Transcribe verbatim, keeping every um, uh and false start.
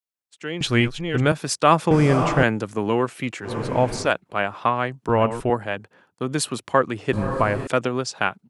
Strangely, the Mephistophelian trend of the lower features was offset by a high, broad forehead, though this was partly hidden by a featherless hat.